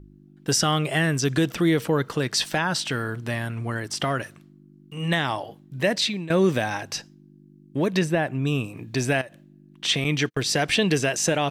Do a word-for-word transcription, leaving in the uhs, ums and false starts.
The song ends a good three or four clicks faster than where it started. Now, that you know that, what does that mean? Does that change your perception? Does that set off